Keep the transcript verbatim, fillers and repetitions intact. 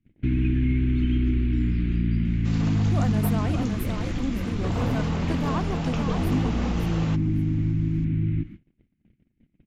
وأنا سعيد سعيد في وظيفة تتعلق بالمنزل.